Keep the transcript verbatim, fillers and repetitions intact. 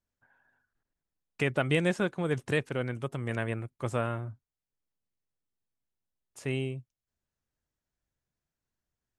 Que también eso es como del tres, pero en el dos también habían cosas. Sí.